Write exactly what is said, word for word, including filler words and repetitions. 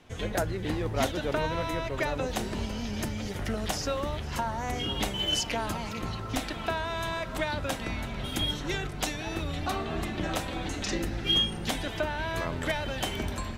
आज भिडियो प्राग जन्मदिन टिके प्रोग्राम अछि float so high in the sky you defy gravity you do you defy gravity